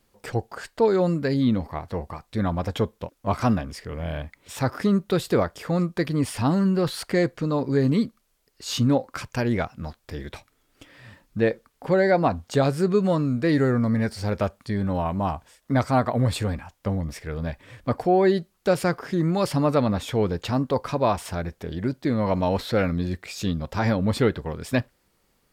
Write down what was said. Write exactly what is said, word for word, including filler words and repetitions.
曲と呼んでいいのかどうかっていうのはまたちょっとわかんないんですけどね。作品としては基本的にサウンドスケープの上に詩の語りが載っていると。で、これがまあジャズ部門でいろいろノミネートされたっていうのはまあなかなか面白いなと思うんですけれどね。まあ、こういった作品も様々な賞でちゃんとカバーされているっていうのがまあオーストラリアのミュージックシーンの大変面白いところですね。